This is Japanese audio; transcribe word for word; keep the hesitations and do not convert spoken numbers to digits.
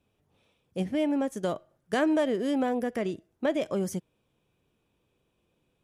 エフエム 松戸頑張るウーマン係までお寄せ